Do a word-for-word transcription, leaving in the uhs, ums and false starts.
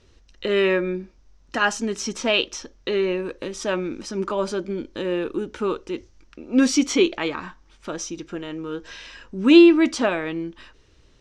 Øh, der er sådan et citat, øh, som, som går sådan øh, ud på, det. Nu citerer jeg, for at sige det på en anden måde. We return